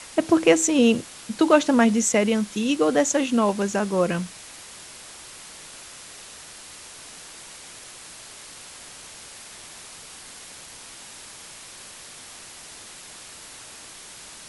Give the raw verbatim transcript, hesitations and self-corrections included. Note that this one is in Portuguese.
É porque assim, tu gosta mais de série antiga ou dessas novas agora?